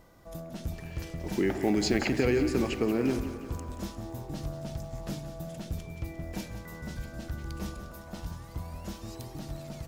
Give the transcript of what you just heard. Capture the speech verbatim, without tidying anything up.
Vous pouvez prendre aussi un Criterion, ça marche pas mal.